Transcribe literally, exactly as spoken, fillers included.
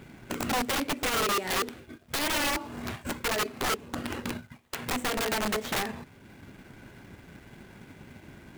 hotel tipo ideal, pero worth it kasi maganda siya.